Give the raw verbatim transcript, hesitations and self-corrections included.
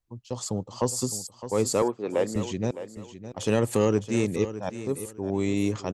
يكون شخص متخصص كويس أوي في العلم الجينات عشان يعرف يغير الدي ان ايه بتاع الطفل ويخليه